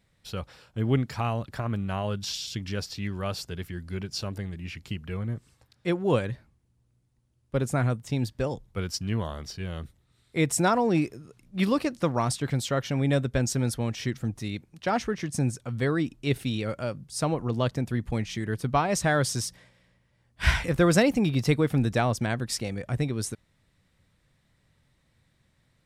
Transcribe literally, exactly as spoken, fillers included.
So, I mean, wouldn't co- common knowledge suggest to you, Russ, that if you're good at something that you should keep doing it? It would, but it's not how the team's built. But it's nuance, yeah. It's not only... You look at the roster construction, we know that Ben Simmons won't shoot from deep. Josh Richardson's a very iffy, a, a somewhat reluctant three-point shooter. Tobias Harris is... If there was anything you could take away from the Dallas Mavericks game, I think it was the